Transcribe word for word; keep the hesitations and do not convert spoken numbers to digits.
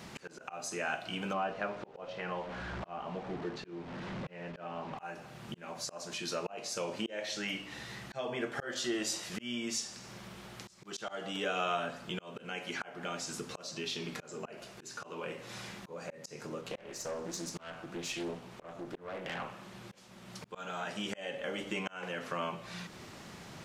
because obviously, I, even though I have a football channel, uh, I'm a hooper too, and um, I, you know, saw some shoes I like. So he actually helped me to purchase these, which are the, uh, you know, the Nike Hyperdunks is the Plus Edition because I like this colorway. Go ahead and take a look at it. So this is my hooping shoe, I'm hooping right now. But uh, he had everything on there from